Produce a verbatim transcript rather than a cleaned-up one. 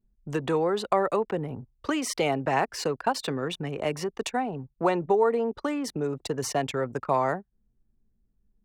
The doors are opening. Please stand back so customers may exit the train. When boarding, please move to the center of the car.